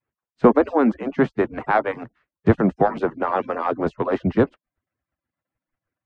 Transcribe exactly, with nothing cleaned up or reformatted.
So if anyone's interested in having different forms of non-monogamous relationships,